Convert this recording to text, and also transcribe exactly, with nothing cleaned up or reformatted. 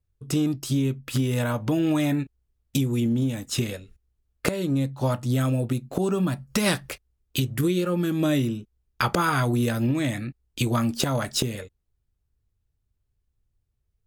tin tye pyera abongwen i wi mia acel. Ka inge kot yamo bi kodo matek i dwiro me mail apar wi angwen i wang cawa acel.